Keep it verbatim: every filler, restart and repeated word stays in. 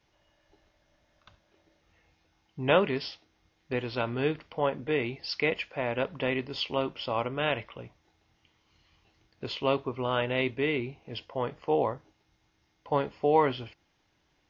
Notice that as I moved point B, Sketchpad updated the slopes automatically. The slope of line A B is zero point four. zero point four is a